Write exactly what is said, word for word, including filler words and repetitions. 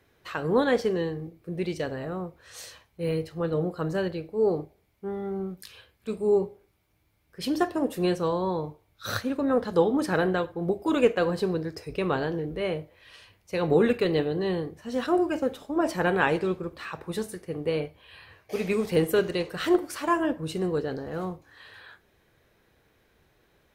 다 응원하시는 분들이잖아요. 예, 정말 너무 감사드리고, 음, 그리고 그 심사평 중에서 아, 일곱 명 다 너무 잘한다고 못 고르겠다고 하신 분들 되게 많았는데, 제가 뭘 느꼈냐면은 사실 한국에서 정말 잘하는 아이돌 그룹 다 보셨을 텐데 우리 미국 댄서들의 그 한국 사랑을 보시는 거잖아요.